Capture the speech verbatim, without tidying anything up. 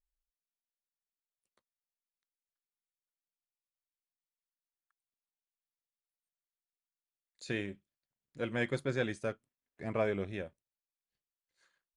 Sí, el médico especialista en radiología.